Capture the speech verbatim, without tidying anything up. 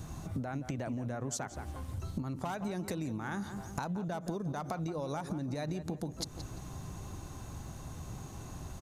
dan tidak mudah rusak. Manfaat yang kelima, abu dapur dapat diolah menjadi pupuk